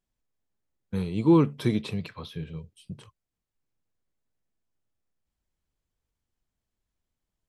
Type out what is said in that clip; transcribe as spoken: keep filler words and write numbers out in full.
네, 이걸 되게 재밌게 봤어요, 저 진짜.